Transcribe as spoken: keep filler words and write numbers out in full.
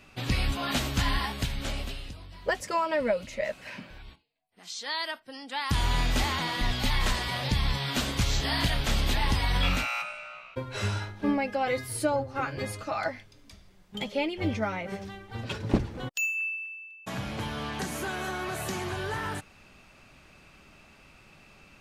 Let's go on a road trip. Now shut up and drive, drive, drive. Shut up and drive. Oh my god, it's so hot in this car. I can't even drive.